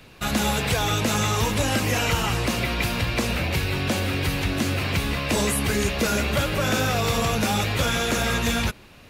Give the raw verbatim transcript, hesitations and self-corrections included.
Hospite Pepe